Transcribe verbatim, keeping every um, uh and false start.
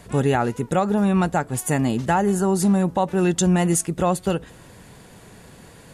Po reality programima takve scene i dalje zauzimaju popriličan medijski prostor,